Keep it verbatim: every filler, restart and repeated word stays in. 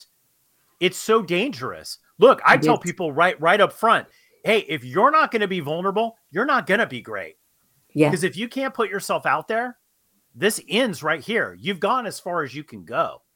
It's so dangerous. Look, I tell people right, right up front, hey, if you're not going to be vulnerable, you're not going to be great. Yeah. Because if you can't put yourself out there, this ends right here. You've gone as far as you can go.